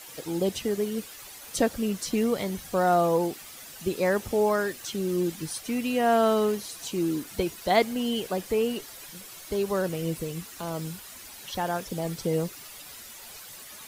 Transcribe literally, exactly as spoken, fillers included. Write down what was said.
It literally took me to and fro the airport to the studios to they fed me like they they were amazing. Um, shout out to them too.